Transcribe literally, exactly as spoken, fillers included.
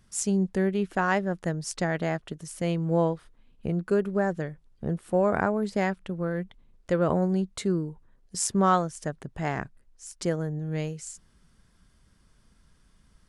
seen thirty-five of them start after the same wolf in good weather, and four hours afterward there were only two, the smallest of the pack, still in the race.